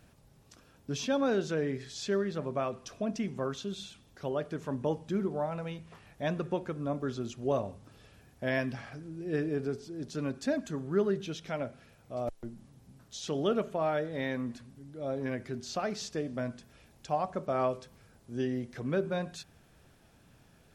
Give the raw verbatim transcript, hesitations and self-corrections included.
The Shema is a series of about twenty verses collected from both Deuteronomy and the book of Numbers as well. And it, it's, it's an attempt to really just kind of uh, solidify and, uh, in a concise statement, talk about the commitment